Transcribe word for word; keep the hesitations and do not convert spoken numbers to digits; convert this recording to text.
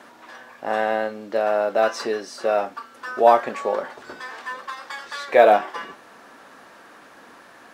and uh, that's his uh, walk controller. Just got a